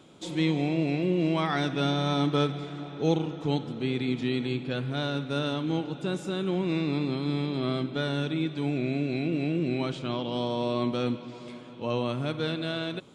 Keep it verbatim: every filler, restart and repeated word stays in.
وعذاب اركض برجلك هذا مغتسل بارد وشراب ووهبنا